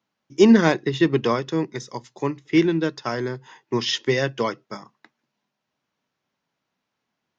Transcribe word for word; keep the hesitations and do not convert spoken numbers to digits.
Die inhaltliche Bedeutung ist aufgrund fehlender Teile nur schwer deutbar.